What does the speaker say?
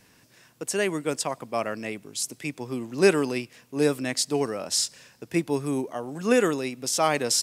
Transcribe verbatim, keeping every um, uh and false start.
But today we're going to talk about our neighbors, the people who literally live next door to us, the people who are literally beside us